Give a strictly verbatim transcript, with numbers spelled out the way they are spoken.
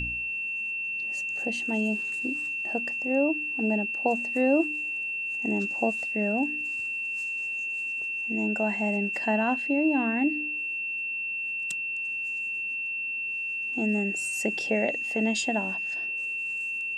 Just push my hook through. I'm going to pull through and then pull through. And then go ahead and cut off your yarn. And then secure it, finish it off.